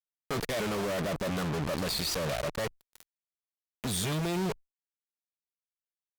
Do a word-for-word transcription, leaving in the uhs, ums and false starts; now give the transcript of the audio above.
Okay, I don't know where I got that number, but let's just say that, okay? Zooming